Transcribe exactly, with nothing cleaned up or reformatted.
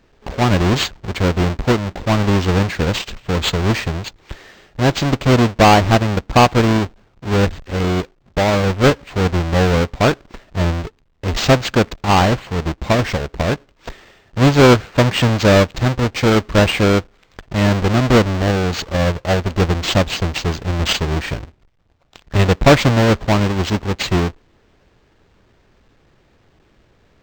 quantities, which are the important quantities of interest for solutions. And that's indicated by having the property with a bar over it for the molar part and a subscript I for the partial part. And these are functions of temperature, pressure, and the number of moles of all the given substances in the solution. And a partial molar quantity is equal to